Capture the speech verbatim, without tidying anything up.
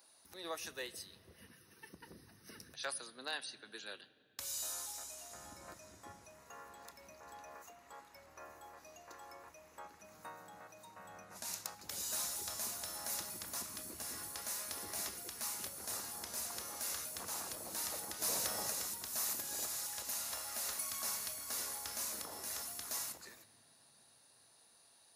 Ну или вообще дойти. Сейчас разминаемся и побежали.